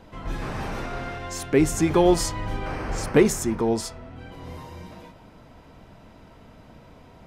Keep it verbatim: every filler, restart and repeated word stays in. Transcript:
Space seagulls? Space seagulls?